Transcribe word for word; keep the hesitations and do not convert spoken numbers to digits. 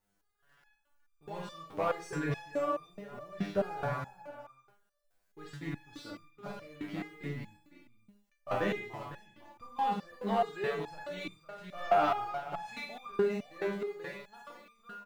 Nosso Pai Celestial te abençoará. O Espírito Santo, aquele que tem. Amém? Nós, nós vemos aqui a, a figura de Deus do bem